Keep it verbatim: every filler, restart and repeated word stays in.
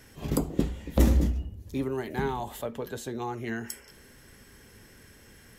Even right now, if I put this thing on here,